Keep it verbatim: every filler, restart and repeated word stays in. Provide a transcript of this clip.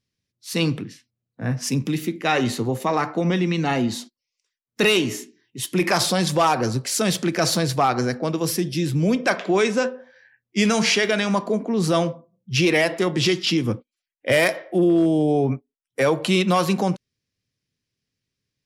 Simples. Né? Simplificar isso. Eu vou falar como eliminar isso. Três, explicações vagas. O que são explicações vagas? É quando você diz muita coisa e não chega a nenhuma conclusão direta e objetiva. É o, é o que nós encontramos